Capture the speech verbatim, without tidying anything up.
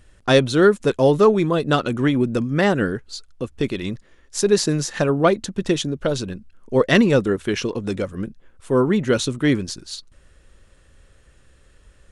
I observed that although we might not agree with the manners of picketing, citizens had a right to petition the President or any other official of the government for a redress of grievances.